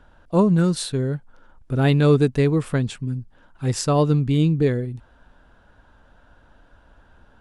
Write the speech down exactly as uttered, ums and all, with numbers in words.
"Oh, no, sir, but I know that they were Frenchmen. I saw them being buried."